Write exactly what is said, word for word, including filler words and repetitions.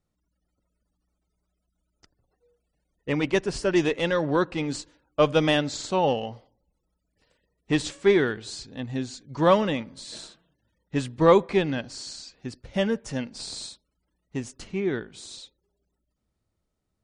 And we get to study the inner workings of the man's soul, his fears and his groanings, his brokenness, his penitence, his tears.